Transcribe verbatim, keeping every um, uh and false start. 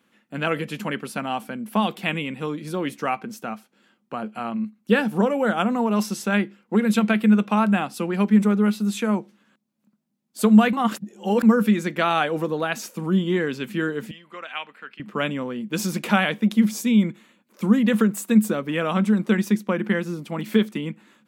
and that'll get you twenty percent off. And follow Kenny, and he'll he's always dropping stuff. But um, yeah, RotoWear, I don't know what else to say. We're going to jump back into the pod now, so we hope you enjoyed the rest of the show. So Mike Murphy is a guy over the last three years, if you're if you go to Albuquerque perennially, this is a guy I think you've seen three different stints of. He had one hundred thirty-six plate appearances in twenty fifteen,